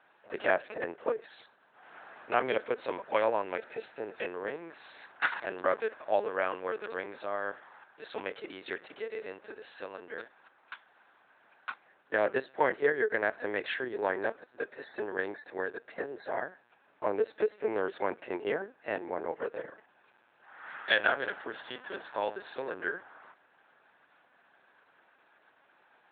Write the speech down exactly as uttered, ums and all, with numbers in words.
the gasket in place. Now I'm going to put some oil on my piston and rings and rub it all around where the rings are. This will make it easier to get it into the cylinder. Now at this point here, you're going to have to make sure you line up the piston rings to where the pins are. On this piston, there's one pin here and one over there. And I'm going to proceed to install the cylinder.